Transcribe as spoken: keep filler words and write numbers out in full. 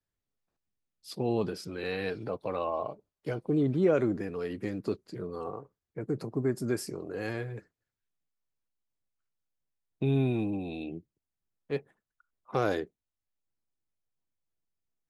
そうですね。だから、逆にリアルでのイベントっていうのが、逆に特別ですよね。うーん。え、はい。